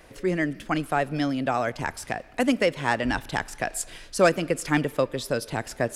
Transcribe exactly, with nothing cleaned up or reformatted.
three hundred twenty-five million dollar tax cut. I think they've had enough tax cuts. So I think it's time to focus those tax cuts